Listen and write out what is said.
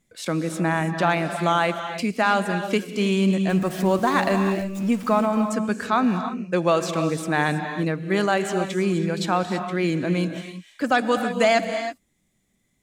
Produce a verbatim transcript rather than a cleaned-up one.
Strongest Man, Giants Live, two thousand fifteen, and before that, and you've gone on to become the world's strongest man, you know, realize your dream, your childhood dream. I mean, because I wasn't there